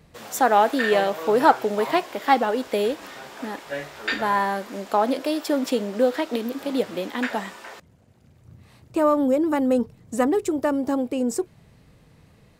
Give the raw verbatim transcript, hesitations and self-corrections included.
Sau đó thì phối hợp cùng với khách cái khai báo y tế và có những cái chương trình đưa khách đến những cái điểm đến an toàn. Theo ông Nguyễn Văn Minh, Giám đốc Trung tâm Thông tin Xúc